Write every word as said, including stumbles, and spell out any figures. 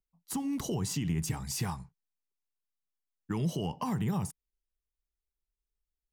宗拓系列奖项，荣获二零二三